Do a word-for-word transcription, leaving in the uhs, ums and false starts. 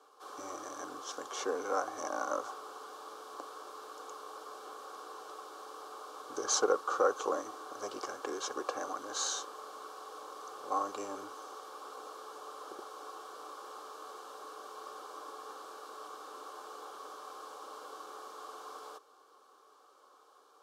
And just make sure that I have this set up correctly. I think you gotta do this every time on this login.